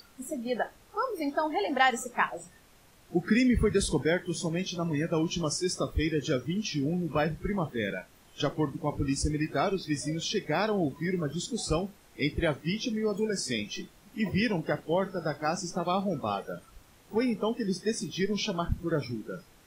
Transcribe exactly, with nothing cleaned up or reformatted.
Em seguida, vamos então relembrar esse caso. O crime foi descoberto somente na manhã da última sexta-feira, dia vinte e um, no bairro Primavera. De acordo com a polícia militar, os vizinhos chegaram a ouvir uma discussão entre a vítima e o adolescente e viram que a porta da casa estava arrombada. Foi então que eles decidiram chamar por ajuda.